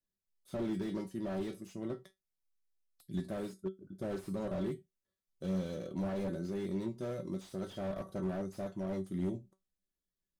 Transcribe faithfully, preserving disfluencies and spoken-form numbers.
خلي دايما في معايير في شغلك اللي انت عايز انت عايز تدور عليه، آه، معينة، زي ان انت ما تشتغلش على اكتر من عدد ساعات معين في اليوم.